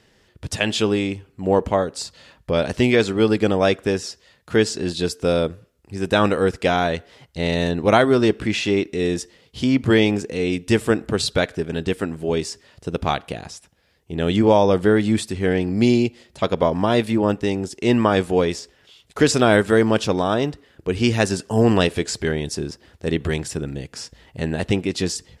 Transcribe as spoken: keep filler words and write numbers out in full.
potentially more parts. But I think you guys are really going to like this. Chris is just the, he's a down-to-earth guy. And what I really appreciate is he brings a different perspective and a different voice to the podcast. You know, you all are very used to hearing me talk about my view on things in my voice. Chris and I are very much aligned, but he has his own life experiences that he brings to the mix. And I think it just